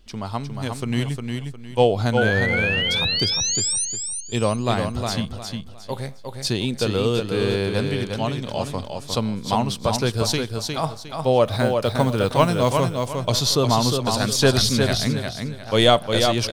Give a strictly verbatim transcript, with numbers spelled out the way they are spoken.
Chumaham her for nylig, for nylig hvor han, hvor han øh, tabte et online-parti okay, okay. til en, der til lavede et øh, vanvittigt dronningeoffer, som Magnus bare slet ikke havde set, havde set oh, hvor at han, der kommer det der dronningeoffer, og så sidder Magnus, altså han ser det sådan her, ikke? Og jeg, altså jeg